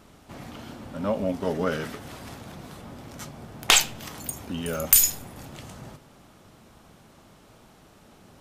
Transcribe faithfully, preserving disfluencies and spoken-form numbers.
I know it won't go away, but the uh,